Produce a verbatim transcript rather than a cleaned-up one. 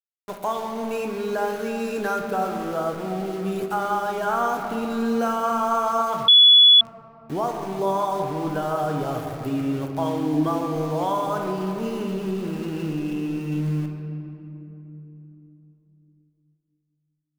القوم الذين كذبوا بآيات الله والله لا يهدي القوم الظالمين